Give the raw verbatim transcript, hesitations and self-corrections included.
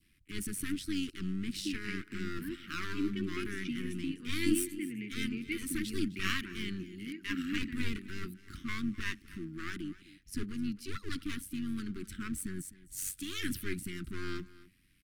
is essentially a mixture of how modern M M A is, and essentially that and a hybrid of combat karate. So when you do look at Stephen Wonderboy Thompson's stance, for example,